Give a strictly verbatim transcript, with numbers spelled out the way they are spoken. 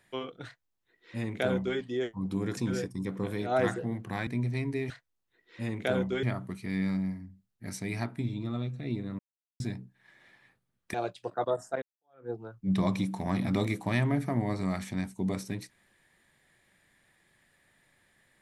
É, Cara, então, doideira. o duro, assim, você tem que Ah, aproveitar, essa- comprar e tem que vender. É, cara, então, doideira. já, porque é, essa aí rapidinho ela vai cair, né? Não sei dizer. Ela, tipo, acaba saindo fora mesmo, né? Dogecoin, a Dogecoin é a mais famosa, eu acho, né? Ficou bastante.